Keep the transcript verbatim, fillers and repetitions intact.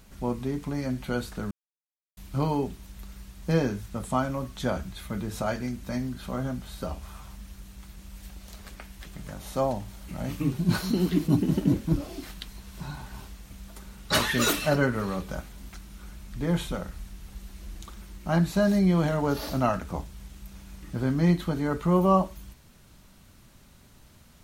will deeply interest the reader, who is the final judge for deciding things for himself. I guess so, right? The editor wrote that. Dear Sir, I am sending you here with an article. If it meets with your approval,